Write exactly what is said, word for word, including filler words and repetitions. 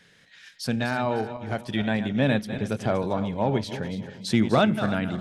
So now you have to do ninety minutes because that's how long you always train. So you run for ninety